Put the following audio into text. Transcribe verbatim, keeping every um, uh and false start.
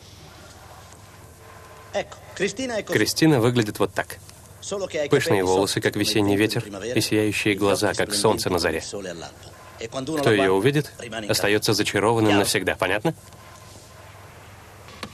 Кристина выглядит вот так. Пышные волосы, как весенний ветер, и сияющие глаза, как солнце на заре. Кто ее увидит, остается зачарованным навсегда. Понятно?